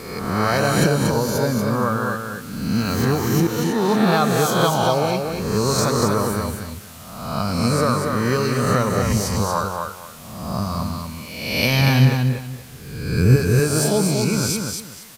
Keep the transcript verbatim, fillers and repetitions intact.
Right on the bullpen. Yeah, this is the hallway. It looks like the real thing. Uh, these are really incredible pieces of art. Um, and this whole museum is